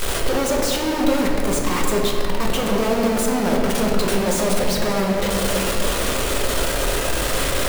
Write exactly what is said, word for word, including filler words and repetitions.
It was extremely dark, this passage, after the blinding sunlight reflected from the sulphurous ground.